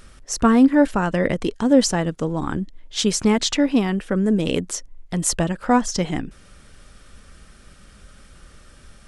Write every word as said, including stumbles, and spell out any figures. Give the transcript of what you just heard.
Spying her father at the other side of the lawn, she snatched her hand from the maid's and sped across to him.